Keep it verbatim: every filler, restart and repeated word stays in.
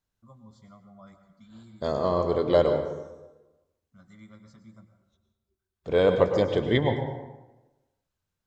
como sino como a discutir y todo. Ah, pero claro. La típica que se pican. Pero era el partido entre primos.